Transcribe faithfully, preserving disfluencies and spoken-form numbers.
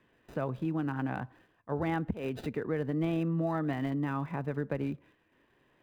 So he went on a, a rampage to get rid of the name Mormon and now have everybody